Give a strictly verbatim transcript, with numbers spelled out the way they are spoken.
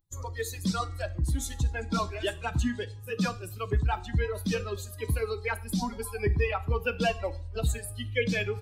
Po pierwszej zwrotce słyszycie ten progres? Jak prawdziwy zediotę zrobię prawdziwy rozpierdol. Wszystkie pseudogwiazdy skurwysyny, gdy ja wchodzę bledną. Dla wszystkich hejterów